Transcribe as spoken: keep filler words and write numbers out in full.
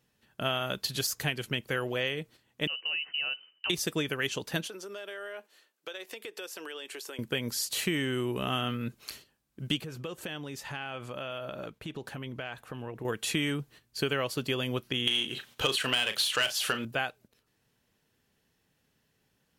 uh, to just kind of make their way. And basically the racial tensions in that era. But I think it does some really interesting things, too, um, because both families have uh, people coming back from World War Two. So they're also dealing with the post-traumatic stress from that